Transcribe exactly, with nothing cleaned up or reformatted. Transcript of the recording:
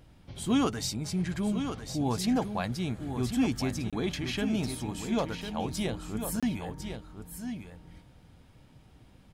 所有的行星之中，火星的环境有最接近维持生命所需要的条件和资源。